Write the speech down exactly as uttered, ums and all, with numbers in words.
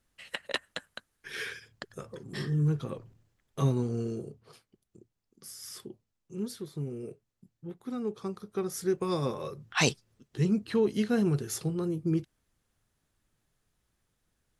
あなんか、あのーそう、むしろその、僕らの感覚からすれば、はい。勉強以外までそんなに見